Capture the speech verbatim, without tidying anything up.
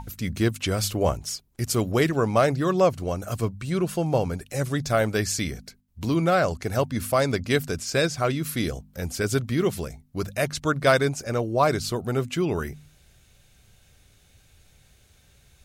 You give just once. It's a way to remind your loved one of a beautiful moment every time they see it. Blue Nile can help you find the gift that says how you feel and says it beautifully, with expert guidance and a wide assortment of jewelry.